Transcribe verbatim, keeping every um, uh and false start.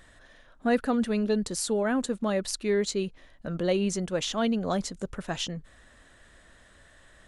I've come to England to soar out of my obscurity and blaze into a shining light of the profession.